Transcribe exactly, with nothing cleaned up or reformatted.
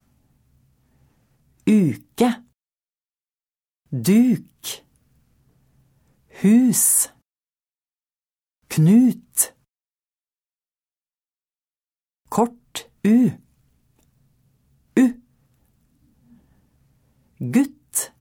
Uke, duk, hus, knut, kort u, u, gutt,